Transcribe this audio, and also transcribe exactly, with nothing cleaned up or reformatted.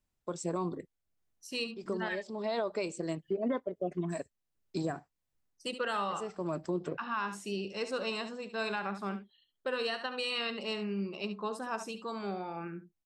por ser hombre. Sí, Y como ella la- es mujer, ok, se le entiende porque es mujer. Y ya, sí, ese pero es como el punto. ajá, sí, eso, en eso sí te doy la razón. Pero ya también en, en, en cosas así como